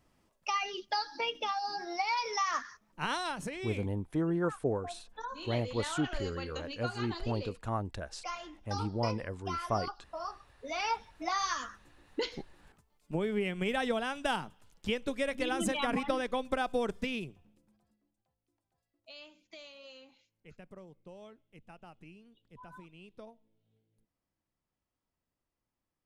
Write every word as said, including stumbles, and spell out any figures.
Ah, sí. With an inferior force, Grant was superior at every point of contest, and he won every fight. Muy bien. Mira, Yolanda, ¿quién tú quieres que lance el carrito de compra por ti? Este... Está el productor, está Tatín, está Finito.